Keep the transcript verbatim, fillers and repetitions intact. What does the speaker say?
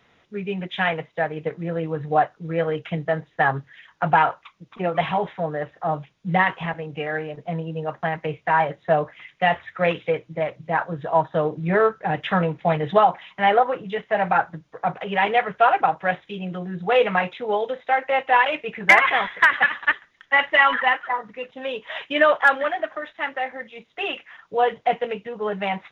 reading the China study that really was what really convinced them about, you know, the healthfulness of not having dairy and, and eating a plant-based diet. So that's great that that, that was also your uh, turning point as well. And I love what you just said about the, uh, you know, I never thought about breastfeeding to lose weight. Am I too old to start that diet? Because that sounds, that sounds, that sounds good to me. You know, um, one of the first times I heard you speak was at the McDougall Advanced